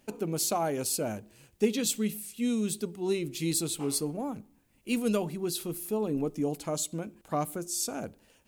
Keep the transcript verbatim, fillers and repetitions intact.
what the Messiah said. They just refused to believe Jesus was the one, even though he was fulfilling what the Old Testament prophets said.